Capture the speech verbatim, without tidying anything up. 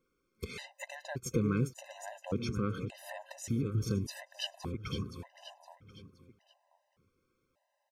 Er gilt als der meist deutschsprachige Fantasy- und Science-Fiction-Autor.